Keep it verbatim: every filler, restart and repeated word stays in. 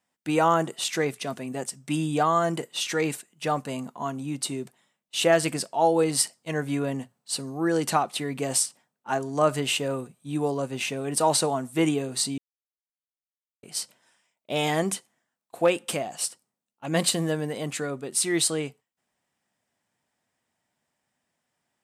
Beyond Strafe Jumping. That's Beyond Strafe Jumping on YouTube. Shazzik is always interviewing some really top tier guests. I love his show. You will love his show. It is also on video, so you and QuakeCast. I mentioned them in the intro, but seriously,